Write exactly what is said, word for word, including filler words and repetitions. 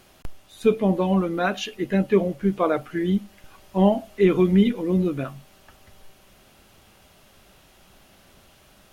Cependant, le match est interrompu par la pluie en et remis au lendemain.